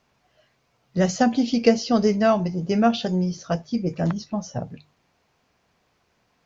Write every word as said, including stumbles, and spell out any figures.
La simplification des normes et des démarches administratives est indispensable.